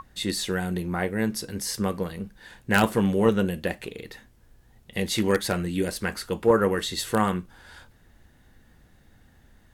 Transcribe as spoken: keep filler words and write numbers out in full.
issues surrounding migrants and smuggling now for more than a decade. And she works on the U S Mexico border where she's from.